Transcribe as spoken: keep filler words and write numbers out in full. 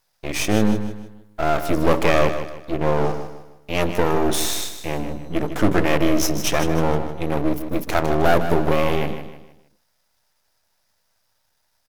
Uh, if you look at, you know, Anthos and, you know, Kubernetes in general, you know, we've, we've kind of led the way.